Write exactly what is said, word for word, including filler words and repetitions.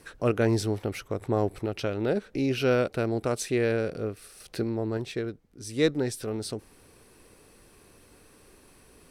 organizmów, na przykład małp naczelnych i że te mutacje w tym momencie z jednej strony są